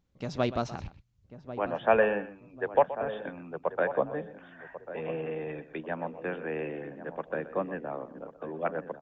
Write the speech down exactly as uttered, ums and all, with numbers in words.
que es vai pasar? Bueno, salen de Portas, en, de Porta de Conde, eh, pillamos antes de, de Porta de Conde, da, do lugar de Porta